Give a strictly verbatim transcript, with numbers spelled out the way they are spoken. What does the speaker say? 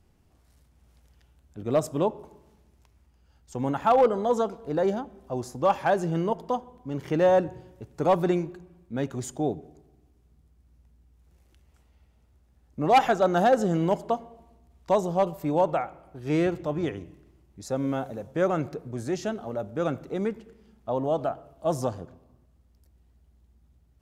الجلاس بلوك، ثم نحاول النظر إليها أو استيضاح هذه النقطة من خلال الترافلينج ميكروسكوب. نلاحظ أن هذه النقطة تظهر في وضع غير طبيعي يسمى الابيرنت بوزيشن أو الابيرنت ايمج أو الوضع الظاهري.